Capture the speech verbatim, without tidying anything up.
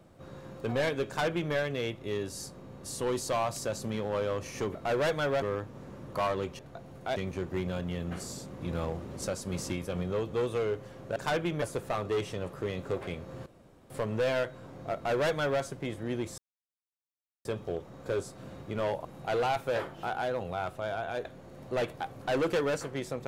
The, mar the Kalbi marinade is soy sauce, sesame oil, sugar. I write my recipe, garlic, ginger, green onions, you know, sesame seeds. I mean, those, those are, the Kalbi is the foundation of Korean cooking. From there, I, I write my recipes really simple because, you know, I laugh at, I, I don't laugh, I, I, like, I look at recipes sometimes